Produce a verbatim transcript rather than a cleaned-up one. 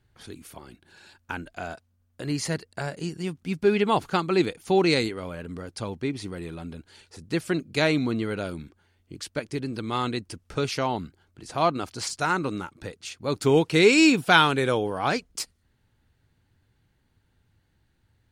Absolutely fine. And uh, and he said, uh, he, you've, you've booed him off. Can't believe it. forty-eight-year-old Edinburgh told B B C Radio London, it's a different game when you're at home. You're expected and demanded to push on, but it's hard enough to stand on that pitch. Well, Torquay found it all right.